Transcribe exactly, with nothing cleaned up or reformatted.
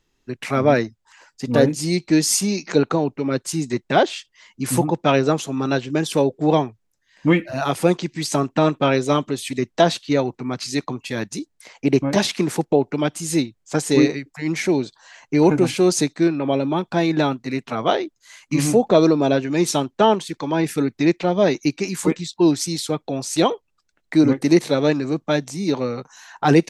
le Mhm. travail. Oui. C'est-à-dire que si quelqu'un automatise des tâches, il faut Mhm. que, par exemple, son management soit au courant, Oui. euh, afin qu'il puisse s'entendre, par exemple, sur les tâches qu'il y a automatisées, comme tu as dit, et les Oui. tâches qu'il ne faut pas automatiser. Ça, Oui. c'est une chose. Et Très autre bien. chose, c'est que normalement, quand il est en télétravail, il faut Mhm. qu'avec le management, il s'entende sur comment il fait le télétravail et qu'il faut Oui. qu'il soit aussi soit conscient que le Oui. télétravail ne veut pas dire euh, aller